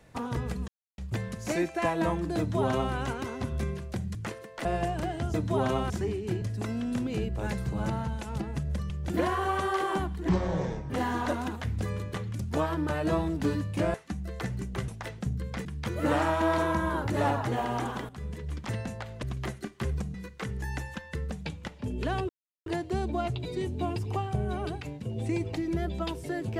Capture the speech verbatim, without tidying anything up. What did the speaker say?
C'est ta langue de bois, de bois, c'est tous mes patois. Bla, bla, bla, bois ma langue de cœur. Bla, bla, bla. Langue de bois, tu penses quoi? Si tu ne penses qu'à